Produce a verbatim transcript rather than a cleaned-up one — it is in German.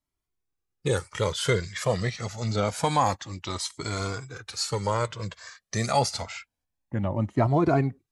Ja, Klaus, schön. Ich freue mich auf unser Format und das, äh, das Format und den Austausch. Genau. Und wir haben heute ein